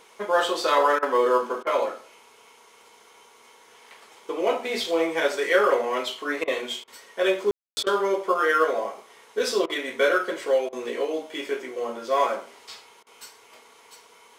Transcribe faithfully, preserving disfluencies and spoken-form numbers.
brushless outrigger motor and propeller. The one-piece wing has the ailerons pre-hinged and includes a servo per aileron. This will give you better control than the old P fifty-one design.